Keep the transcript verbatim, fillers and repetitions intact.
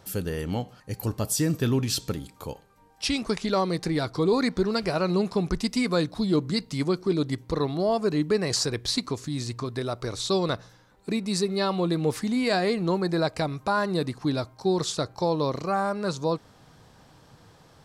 Fedemo e col paziente Loris Pricco. cinque chilometri a colori per una gara non competitiva, il cui obiettivo è quello di promuovere il benessere psicofisico della persona. Ridisegniamo l'emofilia è il nome della campagna di cui la corsa Color Run svolta